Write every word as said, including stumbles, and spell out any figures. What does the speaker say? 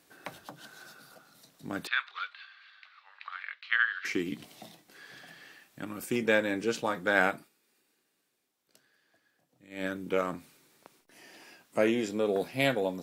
my template or my uh, carrier sheet. I'm going to feed that in just like that. And um, if I use a little handle on the